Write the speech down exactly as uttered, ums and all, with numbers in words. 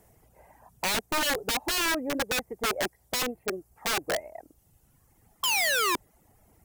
Uh, so the whole university expansion program